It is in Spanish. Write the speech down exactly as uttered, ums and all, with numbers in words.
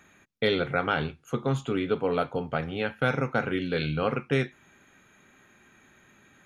El ramal fue construido por la Compañía Ferrocarril del Norte.